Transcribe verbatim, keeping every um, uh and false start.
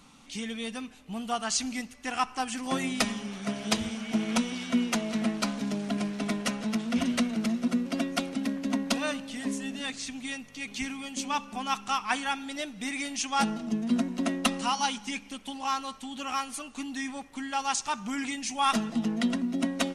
Келіп едім, мұнда да шымкенттіктер қаптап жүр ғой. Ей, келседек Шымкентке керуен шұбап, қонаққа айран менен берген шұбат. Талай текті тұлғаны тудырғансың, күндей боп күллі алашқа бөлген шуақ.